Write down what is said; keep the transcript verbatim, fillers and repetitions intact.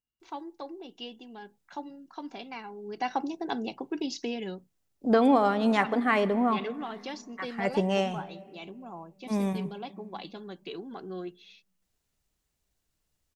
phóng túng này kia, nhưng mà không không thể nào người ta không nhắc đến âm nhạc của Britney Spears được. Đúng rồi, nhưng nhạc vẫn hay đúng không? Dạ đúng rồi, Justin Nhạc hay thì Timberlake nghe. cũng vậy. Dạ đúng rồi, Justin Ừ. Timberlake cũng vậy. Xong rồi kiểu mọi người